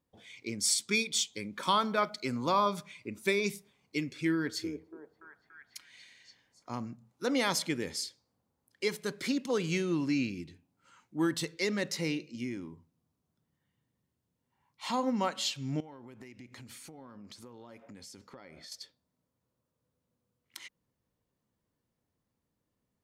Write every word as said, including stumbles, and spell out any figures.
in speech, in conduct, in love, in faith, in purity. Um, let me ask you this. If the people you lead were to imitate you, how much more would they be conformed to the likeness of Christ?